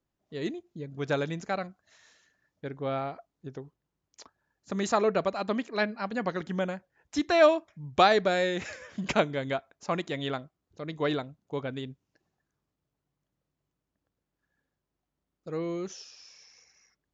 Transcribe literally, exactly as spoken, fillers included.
Ya ini yang gue jalanin sekarang. Biar gue itu. Semisal lo dapat Atomic, line up-nya bakal gimana? Citeo, bye-bye. Enggak, enggak, enggak. Sonic yang hilang. Sonic gue hilang. Gue gantiin. Terus